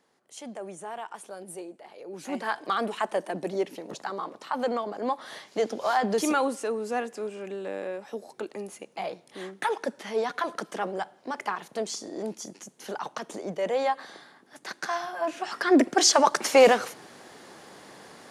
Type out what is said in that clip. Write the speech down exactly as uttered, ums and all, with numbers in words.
شدة وزارة أصلا زايدة هي وجودها ما عنده حتى تبرير في مجتمع متحضر نورمالمون كيما وزارة حقوق الإنسان. أي قلقت هي قلقت رملة ماك تعرف تمشي أنت في الأوقات الإدارية تلقى روحك عندك برشا وقت فارغ.